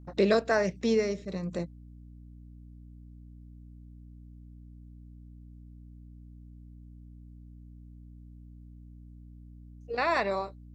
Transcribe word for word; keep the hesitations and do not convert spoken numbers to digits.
pelota despide diferente. Claro.